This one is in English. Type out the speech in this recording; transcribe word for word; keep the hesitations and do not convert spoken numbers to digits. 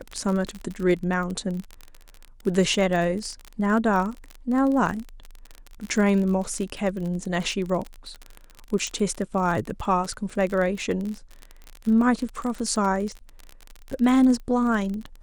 summit of the dread mountain, with the shadows, now dark, now light, betraying the mossy caverns and ashy rocks, which testified the past conflagrations, and might have prophesied, but man is blind,